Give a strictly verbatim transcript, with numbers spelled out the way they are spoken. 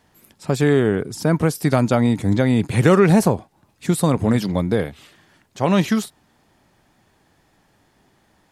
사실 샘 프레스티 단장이 굉장히 배려를 해서 휴스턴을 보내준 건데 저는 휴스